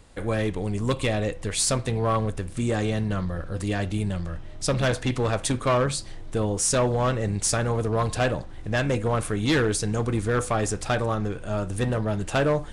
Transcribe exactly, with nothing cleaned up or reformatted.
way, but when you look at it, there's something wrong with the V I N number or the I D number. Sometimes people have two cars, they'll sell one and sign over the wrong title, and that may go on for years, and nobody verifies the title on the uh, the V I N number on the title,